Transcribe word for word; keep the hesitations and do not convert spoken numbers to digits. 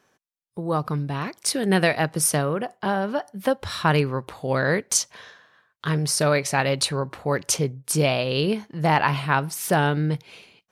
Welcome back to another episode of the Potty Report. I'm so excited to report today that I have some